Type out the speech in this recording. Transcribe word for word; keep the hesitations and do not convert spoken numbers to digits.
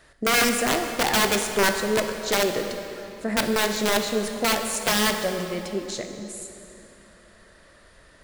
Louisa, the eldest daughter, looked jaded, for her imagination was quite starved under their teachings.